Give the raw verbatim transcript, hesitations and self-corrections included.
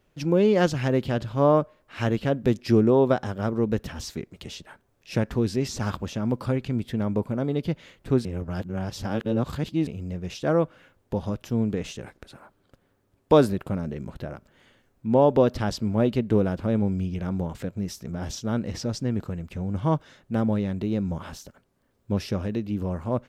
مجموعه‌ای از حرکت‌ها حرکت به جلو و عقب رو به تصویر می‌کشیدن. شاید توضیح سخت باشه، اما کاری که میتونم بکنم اینه که توضیح رأس عقلا خیلی این نوشته رو باهاتون به اشتراک بذارم. بازدید کننده محترم، ما با تصمیم‌هایی که دولت‌هایمون میگیرن موافق نیستیم و اصلاً احساس نمی‌کنیم که اونها نماینده ما هستن. ما شاهد دیوارها